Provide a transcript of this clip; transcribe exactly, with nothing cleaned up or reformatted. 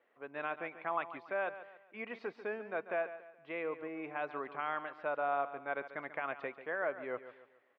And then I think, kind of like you said, you just assume that that J O B has a retirement set up and that it's going to kind of take care of you.